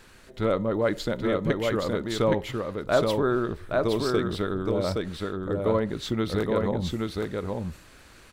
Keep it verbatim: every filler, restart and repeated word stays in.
Uh, my wife sent me uh, a picture of it. So picture of it. That's so where that's those where things are those uh, things are, are going as soon as they get home. As soon as they get home.